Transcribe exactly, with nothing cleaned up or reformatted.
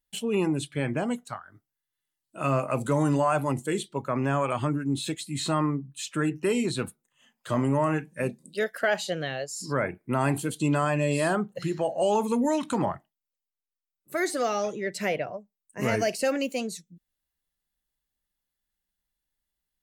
especially in this pandemic time uh, of going live on Facebook. I'm now at one hundred sixty some straight days of coming on it at... You're crushing those. Right. nine fifty-nine a.m. People all over the world come on. First of all, your title. I right. had like so many things...